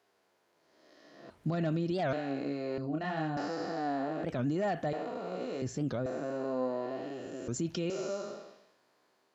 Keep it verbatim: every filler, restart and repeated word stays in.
Bueno, Miriam, eh, una precandidata se encabezó, así que